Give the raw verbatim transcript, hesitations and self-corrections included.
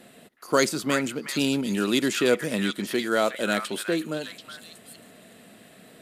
crisis management team and your leadership, and you can figure out an actual statement.